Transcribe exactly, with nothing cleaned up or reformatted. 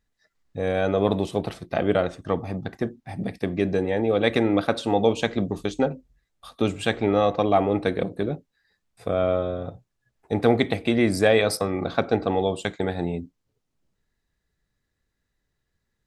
آه، انا برضو شاطر في التعبير على فكره، وبحب اكتب، بحب اكتب جدا يعني، ولكن ما خدتش الموضوع بشكل بروفيشنال، ما خدتوش بشكل ان انا اطلع منتج او كده. فانت ممكن تحكي لي ازاي اصلا خدت انت الموضوع بشكل مهني يعني؟